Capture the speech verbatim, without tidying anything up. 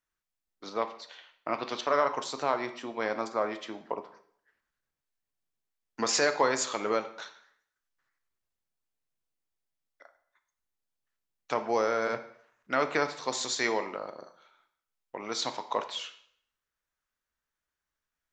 بالضبط. أنا كنت باتفرّج على كورساتها على اليوتيوب، وهي نازلة على اليوتيوب برضه. بس هي كويسة خلّي بالك. طب و ناوي كده تتخصص إيه والّا والّا لسه ما فكّرتش؟